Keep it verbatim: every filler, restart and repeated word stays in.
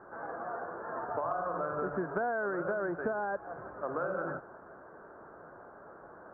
This is very, very sad.